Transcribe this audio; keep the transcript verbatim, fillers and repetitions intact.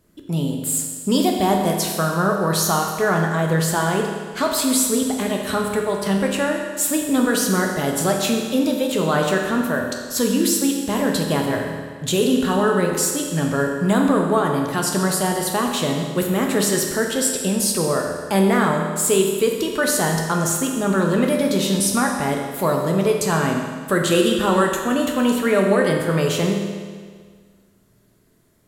Needs. Need a bed that's firmer or softer on either side? Helps you sleep at a comfortable temperature? Sleep Number smart beds let you individualize your comfort, so you sleep better together. J D Power ranks Sleep Number number one in customer satisfaction with mattresses purchased in-store. And now, save fifty percent on the Sleep Number limited edition smart bed for a limited time. For J D Power twenty twenty-three award information,